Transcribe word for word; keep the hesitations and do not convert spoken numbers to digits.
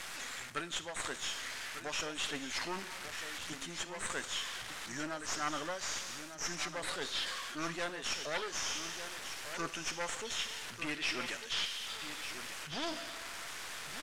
Birinchi bosqich boshlanishidagi uchqun, ikkinchi bosqich yo'nalishni aniqlash, uchinchi bosqich o'rganish, olish, to'rtinchi bosqich berish, o'rganish. Bu